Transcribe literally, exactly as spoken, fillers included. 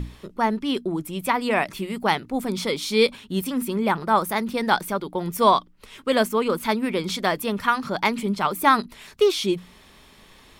关闭五级加里尔体育馆部分设施，已进行两到三天的消毒工作。为了所有参与人士的健康和安全着想，第十